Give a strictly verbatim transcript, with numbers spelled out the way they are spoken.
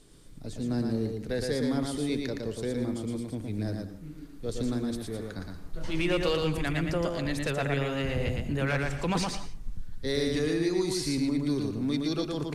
Hace un año, el trece de marzo y el catorce de marzo nos confinaron. Yo hace un año estoy acá. ¿Tú has vivido todo el confinamiento en este barrio de, de Olaroz? ¿Cómo así? Eh, yo viví, uy, sí, muy duro, muy duro porque